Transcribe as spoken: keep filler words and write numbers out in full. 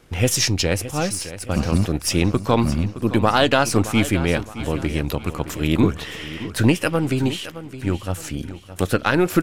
einen hessischen Jazzpreis zweitausendzehn bekommen. Und über all das und viel, viel mehr wollen wir hier im Doppelkopf reden. Zunächst aber ein wenig Biografie. neunzehnhunderteinundfünfzig